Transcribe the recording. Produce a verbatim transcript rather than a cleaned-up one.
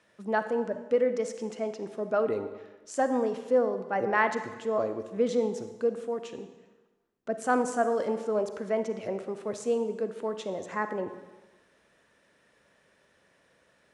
of nothing but bitter discontent and foreboding, suddenly filled by the magic of joy with visions of good fortune. But some subtle influence prevented him from foreseeing the good fortune as happening